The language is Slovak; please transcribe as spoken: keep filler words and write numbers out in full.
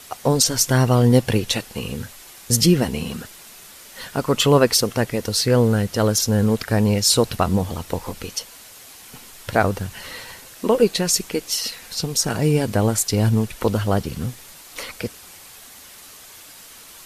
A on sa stával nepríčetným, zdiveným. Ako človek som takéto silné telesné nutkanie sotva mohla pochopiť. Pravda, boli časy, keď som sa aj ja dala stiahnuť pod hladinu. Keď